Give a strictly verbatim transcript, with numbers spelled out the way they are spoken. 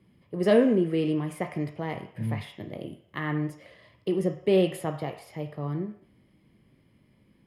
It was only really my second play professionally, mm. and it was a big subject to take on.